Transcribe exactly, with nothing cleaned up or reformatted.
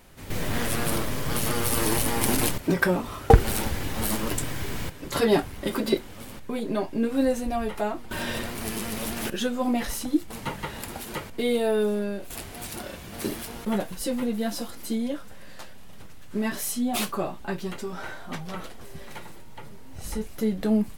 D'accord. Très bien. Écoutez, oui, non, ne vous énervez pas. Je vous remercie. Et euh, voilà, si vous voulez bien sortir, merci encore. À bientôt. Au revoir. C'était donc